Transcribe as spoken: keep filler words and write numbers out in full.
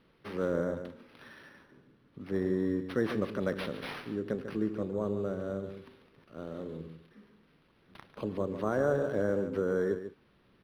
the, the tracing of connections. You can click on one uh, um, on one wire and uh, it